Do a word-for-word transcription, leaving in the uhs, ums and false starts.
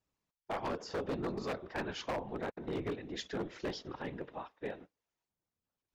Bei Holzverbindungen sollten keine Schrauben oder Nägel in die Stirnflächen eingebracht werden.